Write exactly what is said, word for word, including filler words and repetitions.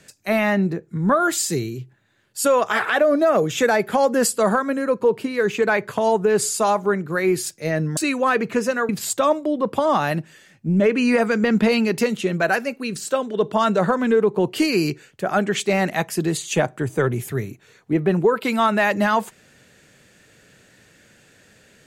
and mercy. So I, I don't know. Should I call this the hermeneutical key or should I call this sovereign grace and mercy? Why? Because in a, we've stumbled upon, maybe you haven't been paying attention, but I think we've stumbled upon the hermeneutical key to understand Exodus chapter thirty-three. We've been working on that now.